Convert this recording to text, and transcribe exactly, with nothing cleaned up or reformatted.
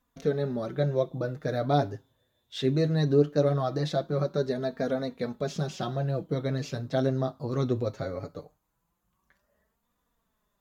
વિદ્યાર્થીઓને Morgan walk બંધ કર્યા બાદ શિબિરને દૂર કરવાનો આદેશ આપ્યો હતો, જેના કારણે કેમ્પસના સામાન્ય ઉપયોગ અને સંચાલનમાં અવરોધ ઊભો થયો હતો.